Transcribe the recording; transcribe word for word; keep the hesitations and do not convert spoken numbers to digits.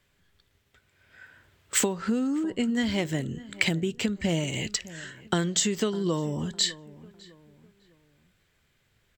For who in the heaven can be compared unto the Lord?